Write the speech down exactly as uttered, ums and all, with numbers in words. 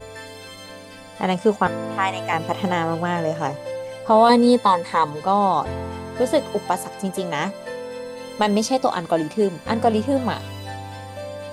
อันนั้นคือความท้าทายในการพัฒนามากๆเลยค่ะ เพราะว่านี่ตอนทำก็รู้สึกอุปสรรคจริงๆนะ มันไม่ใช่ตัวอัลกอริทึมอัลกอริทึมอะ